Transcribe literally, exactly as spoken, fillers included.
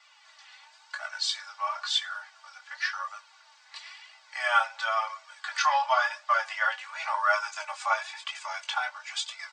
Kind of see the box here with a picture of it. And um, controlled by, by the Arduino rather than a five fifty-five timer, just to give